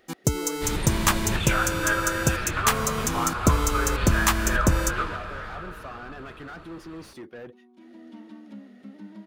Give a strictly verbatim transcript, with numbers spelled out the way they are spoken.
Having fun and like you're not doing something stupid.